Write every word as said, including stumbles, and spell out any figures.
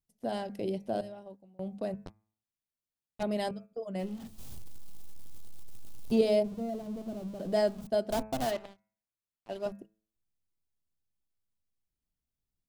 está, que ella está debajo como un puente, caminando un túnel, y es de adelante para atrás, de, de atrás para adelante, algo así.